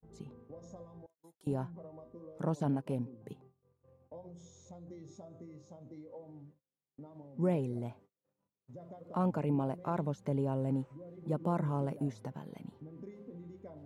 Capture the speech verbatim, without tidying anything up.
Lukija Rosanna Kemppi. Raille. Ankarimmalle arvostelijalleni ja parhaalle ystävälleni.